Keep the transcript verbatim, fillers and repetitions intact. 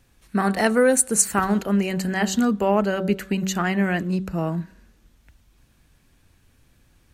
Mount Everest is found on the international border between China and Nepal.